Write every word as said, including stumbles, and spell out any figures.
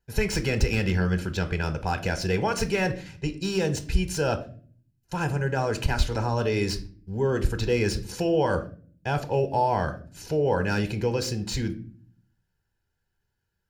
Thanks again to Andy Herman for jumping on the podcast today. Once again, the Ian's Pizza five hundred dollars cash for the holidays word for today is four, F O R, four. Now you can go listen to